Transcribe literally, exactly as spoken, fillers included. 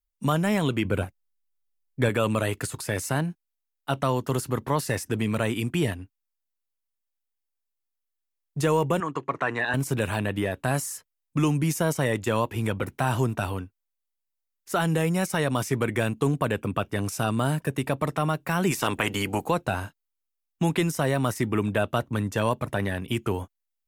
Mana yang lebih berat? Gagal meraih kesuksesan atau terus berproses demi meraih impian? Jawaban untuk pertanyaan sederhana di atas belum bisa saya jawab hingga bertahun-tahun. Seandainya saya masih bergantung pada tempat yang sama ketika pertama kali sampai di ibu kota, mungkin saya masih belum dapat menjawab pertanyaan itu.